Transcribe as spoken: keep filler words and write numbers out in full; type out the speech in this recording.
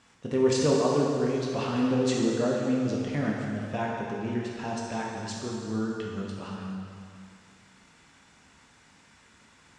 That there were still other graves behind those who regarded me was apparent from the fact that the leaders passed back whispered word to those behind them.